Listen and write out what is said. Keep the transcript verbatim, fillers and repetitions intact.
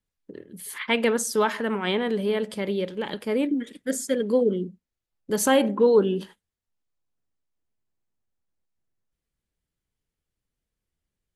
في حاجة بس واحدة معينة اللي هي الكارير. لا، الكارير مش بس الجول، ده سايد جول.